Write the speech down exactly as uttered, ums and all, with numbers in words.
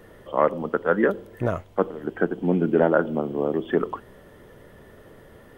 الأسعار لمدة تالية. نعم. الفترة اللي فاتت منذ اندلاع الأزمة الروسية الأوكرانية